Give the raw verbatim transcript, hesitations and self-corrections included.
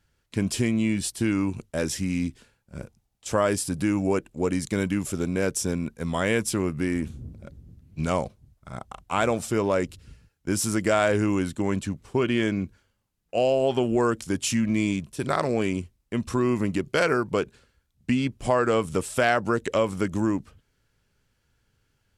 continues to, as he uh, tries to do what, what he's going to do for the Nets? And, and my answer would be no. I don't feel like this is a guy who is going to put in all the work that you need to not only improve and get better, but be part of the fabric of the group.